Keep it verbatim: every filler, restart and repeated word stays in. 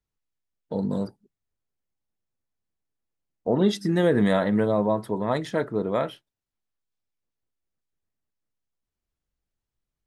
Ondan Onu hiç dinlemedim ya, Emre Nalbantoğlu. Hangi şarkıları var?